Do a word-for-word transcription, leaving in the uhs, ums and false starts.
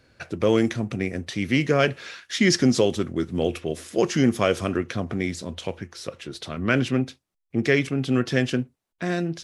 At the Boeing Company and T V Guide, she has consulted with multiple Fortune five hundred companies on topics such as time management, engagement and retention, and